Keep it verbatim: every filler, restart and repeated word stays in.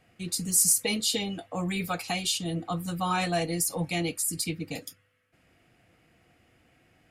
to the suspension or revocation of the violator's organic certificate.